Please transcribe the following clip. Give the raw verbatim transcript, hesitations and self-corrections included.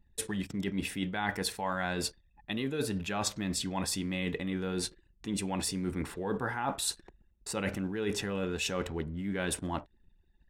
where you can give me feedback as far as any of those adjustments you want to see made, any of those things you want to see moving forward, perhaps, so that I can really tailor the show to what you guys want.